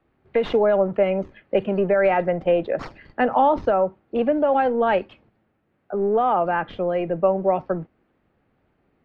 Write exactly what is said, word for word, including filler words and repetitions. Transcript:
fish oil and things, they can be very advantageous. And also, even though I like, I love actually the bone broth for